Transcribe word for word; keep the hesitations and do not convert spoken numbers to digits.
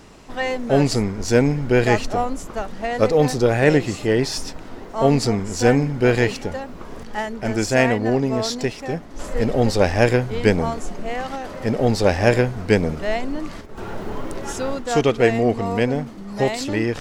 onze zin berichten. Laat ons de Heilige Geest onze zin berichten. En de zijne woningen stichten in onze Herre binnen. In onze Herre binnen. Zodat wij mogen minnen Gods leer